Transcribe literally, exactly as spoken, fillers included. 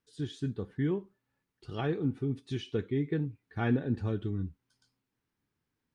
sind dafür, dreiundfünfzig dagegen, keine Enthaltungen.